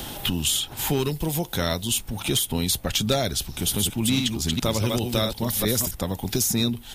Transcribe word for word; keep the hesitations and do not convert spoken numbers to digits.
foram provocados por questões partidárias, por questões políticas. Ele estava revoltado com a festa que estava acontecendo